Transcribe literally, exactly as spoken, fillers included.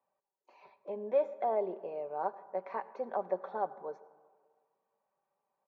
In this early era, the captain of the club was